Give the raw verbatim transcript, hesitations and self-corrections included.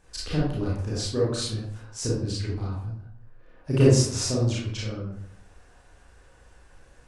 "It's kept like this, Rokesmith," said Mister Boffin, "against the sun's return."